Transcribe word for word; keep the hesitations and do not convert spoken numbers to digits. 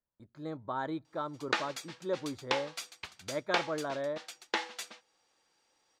इतलें बारीक काम करपाक इतले पयशे? बेकार पडला रे.